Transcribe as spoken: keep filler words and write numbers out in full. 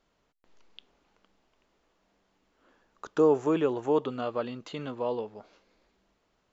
кто вылил воду на валентину валову